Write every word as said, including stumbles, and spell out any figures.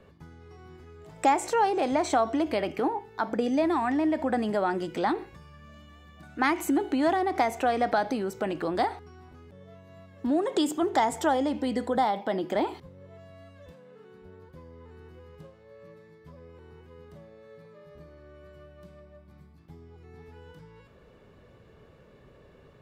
Castor oil எல்லா ஷாப்லேயும் கிடைக்கும், அப்படி இல்லைன்னா ஆன்லைனில் கூட நீங்கள் வாங்கிக்கலாம். மேக்ஸிமம் பியூரான கேஸ்டர் ஆயிலை பார்த்து யூஸ் பண்ணிக்கோங்க. மூணு டீஸ்பூன் கேஸ்டர் ஆயிலை இப்போ இது கூட ஆட் பண்ணிக்கிறேன்.